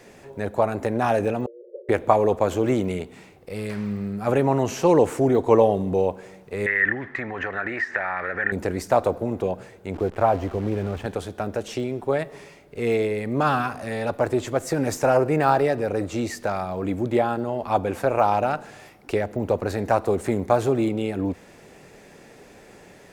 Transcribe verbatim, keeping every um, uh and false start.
Nel quarantennale della morte Pierpaolo Pasolini. Ehm, avremo non solo Furio Colombo, eh, l'ultimo giornalista ad averlo intervistato appunto in quel tragico millenovecentosettantacinque, eh, ma eh, la partecipazione straordinaria del regista hollywoodiano Abel Ferrara, che appunto ha presentato il film Pasolini.